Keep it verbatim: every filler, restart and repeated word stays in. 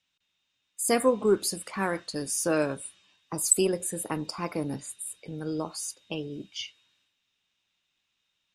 Several groups of characters serve as Felix's antagonists in the Lost Age.